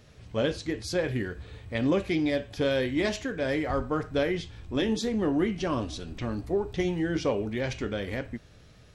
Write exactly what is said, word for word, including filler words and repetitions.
Let's get set here. And looking at uh, yesterday, our birthdays, Lindsay Marie Johnson turned fourteen years old yesterday. Happy